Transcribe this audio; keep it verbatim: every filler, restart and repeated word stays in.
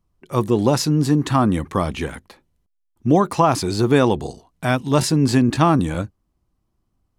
of the Lessons in Tanya project. More classes available at lessons in tanya